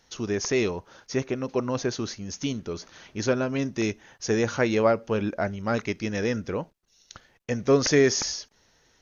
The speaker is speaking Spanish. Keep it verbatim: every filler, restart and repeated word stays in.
su deseo, si es que no conoce sus instintos y solamente se deja llevar por el animal que tiene dentro, entonces